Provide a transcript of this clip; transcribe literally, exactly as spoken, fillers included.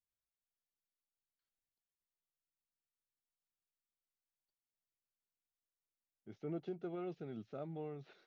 Están ochenta varos en el Sanborns.